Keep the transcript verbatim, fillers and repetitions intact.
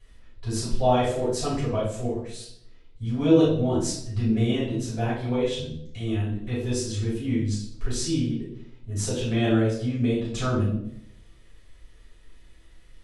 to supply Fort Sumter by force, you will at once demand its evacuation, and if this is refused, proceed in such a manner as you may determine